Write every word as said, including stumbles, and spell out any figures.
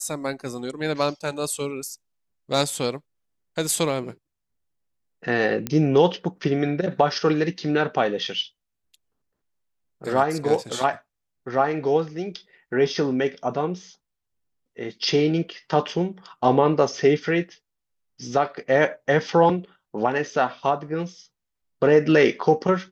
sen ben kazanıyorum. Yine ben bir tane daha sorarız. Ben sorarım. Hadi sor abi. Ee, The Notebook filminde başrolleri kimler paylaşır? Evet, Ryan, Go gelsin Ry- şıkkı. Ryan Gosling, Rachel McAdams, e, Channing Tatum, Amanda Seyfried, Zac E- Efron, Vanessa Hudgens, Bradley Cooper,